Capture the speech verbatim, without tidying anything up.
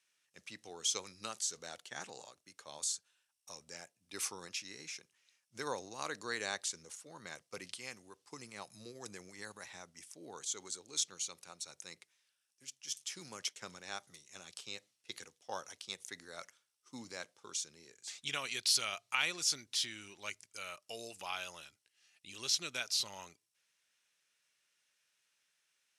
And people are so nuts about catalog because of that differentiation. There are a lot of great acts in the format, but again, we're putting out more than we ever have before. So as a listener, sometimes I think there's just too much coming at me and I can't pick it apart. I can't figure out who that person is. You know, it's, uh, I listen to like uh, Old Violin. You listen to that song,